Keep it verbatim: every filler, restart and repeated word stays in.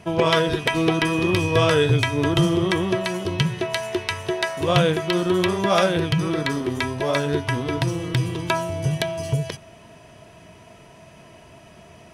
Waheguru Waheguru Waheguru Waheguru Waheguru.